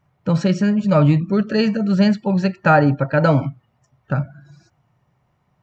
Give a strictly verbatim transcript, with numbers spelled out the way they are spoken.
Então, seiscentos e vinte e nove dividido por três dá duzentos e poucos hectares para cada um. Tá?